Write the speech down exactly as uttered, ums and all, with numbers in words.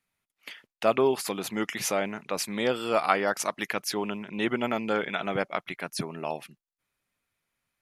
Dadurch soll es möglich sein, dass mehrere Ajax-Applikationen nebeneinander in einer Web-Applikation laufen.